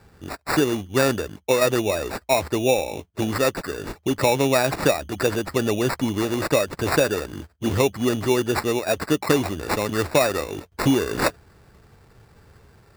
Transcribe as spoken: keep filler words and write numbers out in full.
silly, random, or otherwise off the wall. These extras we call the last shot because it's when the whiskey really starts to set in. We hope you enjoy this little extra craziness on your Fido. Cheers.